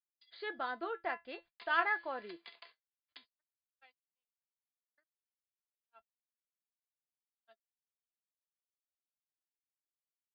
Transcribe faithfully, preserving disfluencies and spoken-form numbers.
সে বাঁদরটাকে তাড়া করে।